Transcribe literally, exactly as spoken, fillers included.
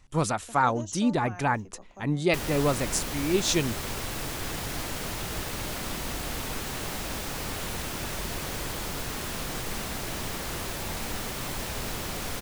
'Twas a foul deed, I grant, and yet there was expiation.